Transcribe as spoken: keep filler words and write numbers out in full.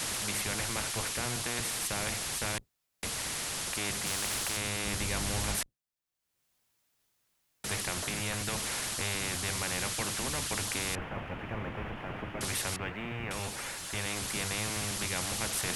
misiones más constantes, sabes, sabes que tienes que, digamos, hacer, te están pidiendo eh, de manera oportuna porque o sea, prácticamente te están supervisando allí o tienen, tienen digamos, acceso